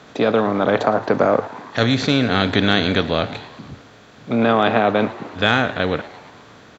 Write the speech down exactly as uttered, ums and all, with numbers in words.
the other one that I talked about. Have you seen uh, Good Night and Good Luck? No, I haven't. That I would